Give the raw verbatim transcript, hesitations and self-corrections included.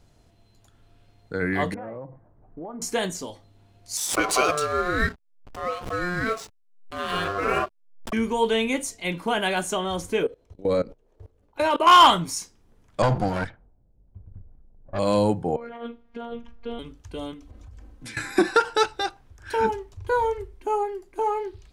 There you okay. go. One stencil. That's it. Two gold ingots, and Quentin, I got something else too. What? I got bombs! Oh boy. Oh boy. Dun, dun, dun, dun. dun, dun, dun, dun.